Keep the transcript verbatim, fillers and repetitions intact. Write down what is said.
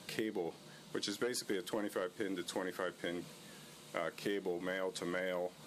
cable, which is basically a twenty-five pin to twenty-five pin uh, cable, male to male,